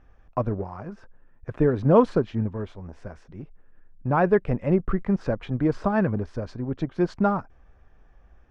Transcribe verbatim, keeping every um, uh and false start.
Otherwise, if there is no such universal necessity, neither can any preconception be a sign of a necessity which exists not.